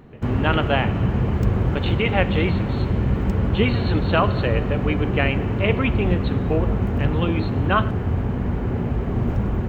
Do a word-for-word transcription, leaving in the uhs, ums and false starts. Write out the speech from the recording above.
None of that. But she did have Jesus. Jesus himself said that we would gain everything that's important and lose nothing.